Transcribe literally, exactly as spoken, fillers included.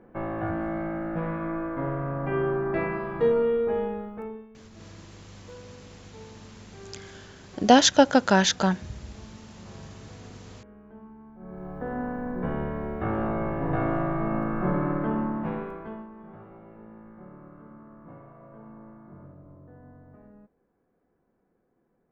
Дашка какашка.